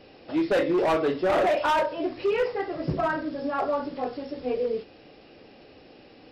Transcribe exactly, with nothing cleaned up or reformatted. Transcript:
You said you are the judge. Okay, uh, it appears that the respondent does not want to participate in the